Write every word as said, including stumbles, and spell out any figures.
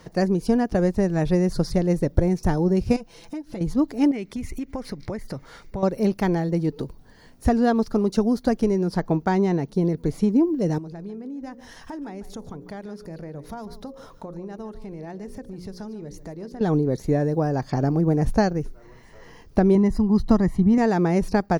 Transmisión a través de las redes sociales de Prensa U D G, en Facebook, en X y por supuesto por el canal de YouTube. Saludamos con mucho gusto a quienes nos acompañan aquí en el Presidium. Le damos la bienvenida al maestro Juan Carlos Guerrero Fausto, coordinador general de servicios universitarios de la Universidad de Guadalajara. Muy buenas tardes. También es un gusto recibir a la maestra Patricia